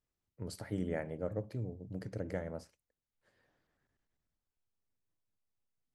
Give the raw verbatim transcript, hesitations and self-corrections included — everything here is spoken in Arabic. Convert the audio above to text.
مستحيل يعني، جربتي وممكن ترجعي مثلا.